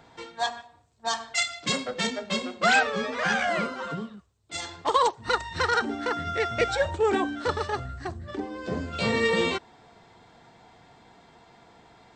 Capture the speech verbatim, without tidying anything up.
Oh, it's you, Pluto.